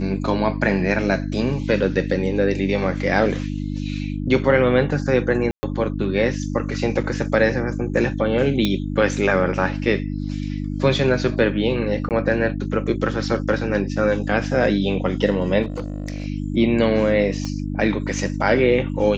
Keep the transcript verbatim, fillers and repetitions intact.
cómo aprender latín, pero dependiendo del idioma que hable. Yo por el momento estoy aprendiendo portugués porque siento que se parece bastante al español y pues la verdad es que funciona súper bien. Es como tener tu propio profesor personalizado en casa y en cualquier momento. Y no es algo que se pague o